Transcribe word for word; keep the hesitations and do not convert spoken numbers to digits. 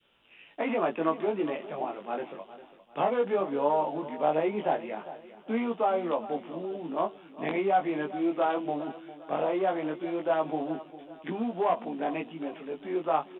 အဲ့ဒီမှာကျွန်တော်ပြောနေတဲ့အကြောင်းကတော့ဘာလဲဆိုတော့ဘာပဲပြောပြောအခုဒီဘာသာရေးကိစ္စတွေကသွေးယူသားယူတော့မဟုတ်ဘူးနော်နိုင်ငံရေးအပြင်လည်းသွေးယူသားမဟုတ်ဘူးဘာသာရေးအပြင်လည်းသွေးယူသားမဟုတ်ဘူးလူမှုဘဝပုံစံနဲ့ကြည့်မယ်ဆိုလည်းသွေးယူသား